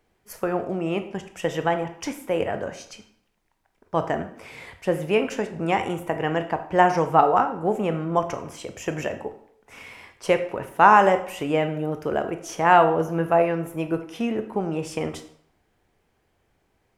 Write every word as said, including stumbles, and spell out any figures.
swoją umiejętność przeżywania czystej radości. Potem przez większość dnia instagramerka plażowała, głównie mocząc się przy brzegu. Ciepłe fale przyjemnie otulały ciało, zmywając z niego kilkumiesięczny